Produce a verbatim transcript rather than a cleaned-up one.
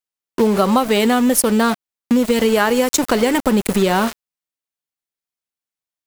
உங்க அம்மா வேணாம்னு சொன்னா நீ வேற யாரையாச்சும் கல்யாணம் பண்ணிக்குவியா?